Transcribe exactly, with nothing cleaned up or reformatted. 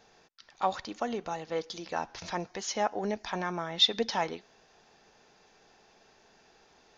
Auch die Volleyball-Weltliga fand bisher ohne panamaische Beteiligung